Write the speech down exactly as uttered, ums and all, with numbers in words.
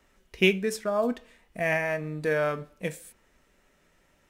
take this route. And uh, if